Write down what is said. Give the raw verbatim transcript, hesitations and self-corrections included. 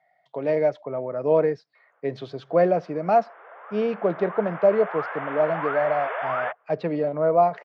colegas, colaboradores, en sus escuelas y demás. Y cualquier comentario, pues que me lo hagan llegar a, a h villanueva